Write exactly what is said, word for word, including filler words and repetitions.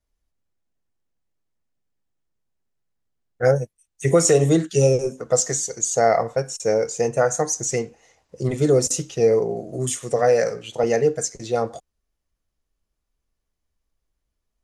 Ah ouais. Du coup, c'est une ville qui est, parce que ça, ça- en fait, c'est c'est intéressant parce que c'est une, une ville aussi que, où je voudrais, je voudrais y aller parce que j'ai un